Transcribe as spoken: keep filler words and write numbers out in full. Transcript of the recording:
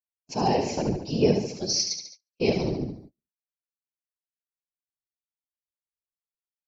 Weil von Gier frisst Hirn.